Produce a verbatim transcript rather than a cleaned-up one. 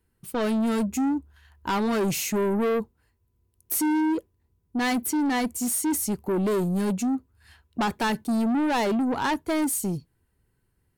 fọyanjú àwọn ìṣòro tí nineteen ninety six kò lè yanjú. pàtàkì ìmúra ìlú Athens